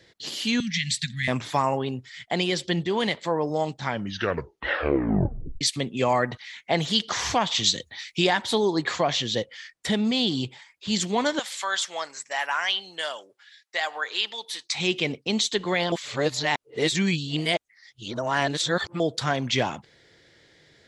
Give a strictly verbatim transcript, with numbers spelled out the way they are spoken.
huge Instagram following, and he has been doing it for a long time. He's got a basement yard, and he crushes it. He absolutely crushes it. To me, he's one of the first ones that I know that were able to take an Instagram for that full-time job.